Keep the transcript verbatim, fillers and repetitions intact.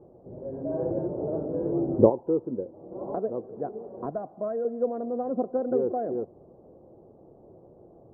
ഡോക്ടേഴ്സിന്റെ അത് അപ്രായോഗികമാണെന്നതാണ് സർക്കാരിന്റെ അഭിപ്രായം.